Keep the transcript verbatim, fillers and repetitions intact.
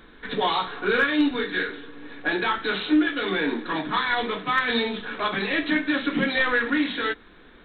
languages. And Doctor Smitherman compiled the findings of an interdisciplinary research